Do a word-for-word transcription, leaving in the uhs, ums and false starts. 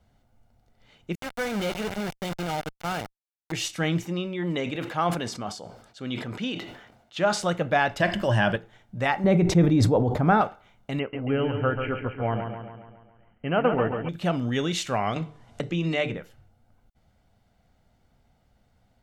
If you're very negative and you're thinking all the time, you're strengthening your negative confidence muscle. So when you compete, just like a bad technical habit, that negativity is what will come out, and it will hurt your performance. In other words, you become really strong at being negative.